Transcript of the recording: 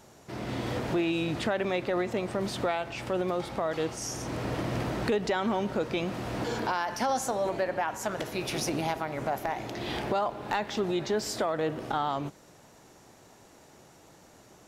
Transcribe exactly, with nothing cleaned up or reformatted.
We try to make everything from scratch for the most part. It's good down-home cooking. Uh, tell us a little bit about some of the features that you have on your buffet. Well, actually, we just started. Um,